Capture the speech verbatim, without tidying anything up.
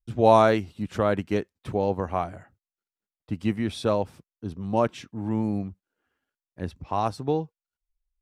is why you try to get twelve or higher, to give yourself as much room as possible